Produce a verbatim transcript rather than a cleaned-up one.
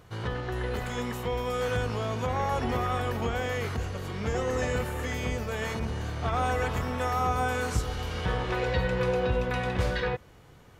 Looking forward and well on my way, a familiar feeling I recognize.